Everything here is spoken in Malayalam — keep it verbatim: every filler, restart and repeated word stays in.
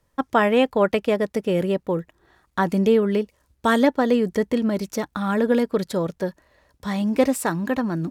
ആ പഴയ കോട്ടയ്ക്കകത്ത് കേറിയപ്പോൾ അതിന്റെയുള്ളിൽ പല പല യുദ്ധത്തിൽ മരിച്ച ആളുകളെക്കുറിച്ചോർത്ത് ഭയങ്കര സങ്കടം വന്നു.